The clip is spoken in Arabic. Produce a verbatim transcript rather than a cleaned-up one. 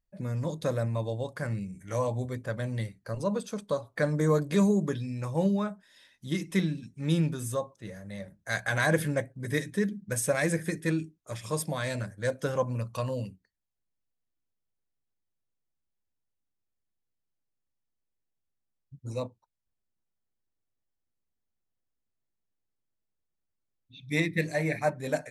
من النقطة لما باباه كان اللي هو أبوه بالتبني كان ضابط شرطة، كان بيوجهه بإن هو يقتل مين بالظبط. يعني أ- أنا عارف إنك بتقتل، بس أنا عايزك تقتل أشخاص معينة اللي هي بتهرب من القانون. بالظبط. مش بيقتل أي حد، لأ.